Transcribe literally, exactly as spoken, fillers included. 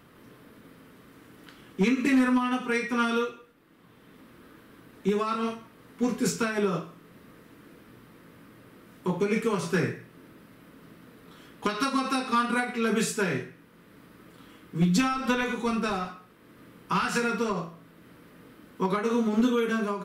ఇంటి నిర్మాణ ప్రయత్నాలు ఈ వారం పూర్తి స్థాయిలో ఒక కొలిక్కి వస్తాయి. కొత్త కొత్త కాంట్రాక్ట్లు లభిస్తాయి. విద్యార్థులకు కొంత ఆశలతో ఒక అడుగు ముందుకు వేయడానికి